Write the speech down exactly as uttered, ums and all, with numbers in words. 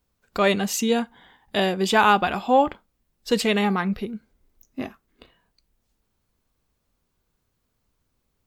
går ind og siger, at hvis jeg arbejder hårdt, så tjener jeg mange penge. Ja.